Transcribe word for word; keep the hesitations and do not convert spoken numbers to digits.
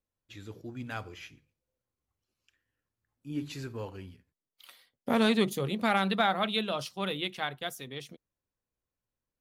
چیز خوبی نباشی. این یک چیز واقعیه. بله دکتر، این پرنده به هر حال یه لاشخوره، یه کرکسه، بهش